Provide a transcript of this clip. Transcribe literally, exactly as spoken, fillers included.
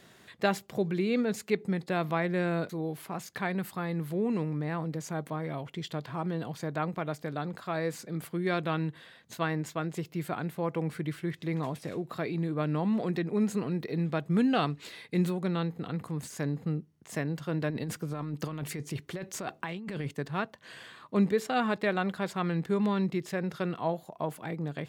Das Problem, es gibt mittlerweile so fast keine freien Wohnungen mehr und deshalb war ja auch die Stadt Hameln auch sehr dankbar, dass der Landkreis im Frühjahr dann zweiundzwanzig die Verantwortung für die Flüchtlinge aus der Ukraine übernommen und in Unsen und in Bad Münder in sogenannten Ankunftszentren Zentren dann insgesamt dreihundertvierzig Plätze eingerichtet hat. Und bisher hat der Landkreis Hameln-Pyrmont die Zentren auch auf eigene Rechnung